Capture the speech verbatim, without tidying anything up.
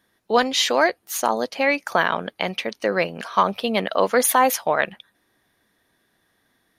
One short, solitary clown entered the ring honking an oversize horn.